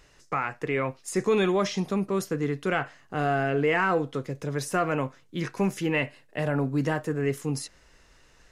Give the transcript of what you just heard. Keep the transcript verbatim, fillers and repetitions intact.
espatrio. Secondo il Washington Post addirittura uh, le auto che attraversavano il confine erano guidate da dei funzionari